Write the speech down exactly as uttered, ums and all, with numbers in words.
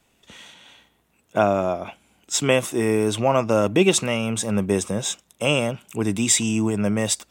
Uh, Smith is one of the biggest names in the business, and with the D C U in the midst